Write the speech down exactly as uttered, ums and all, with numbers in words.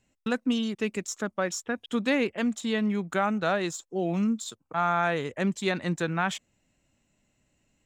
Let me take it step by step. Today, M T N Uganda is owned by M T N International.